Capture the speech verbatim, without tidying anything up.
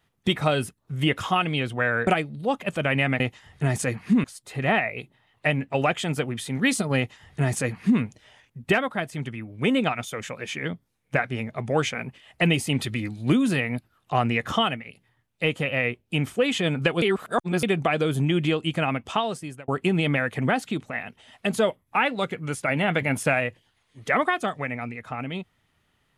because the economy is where, but I look at the dynamic and I say, hmm, today, and elections that we've seen recently, and I say, hmm, Democrats seem to be winning on a social issue, that being abortion, and they seem to be losing on the economy, A K A inflation, that was mitigated by those New Deal economic policies that were in the American Rescue Plan. And so I look at this dynamic and say, Democrats aren't winning on the economy.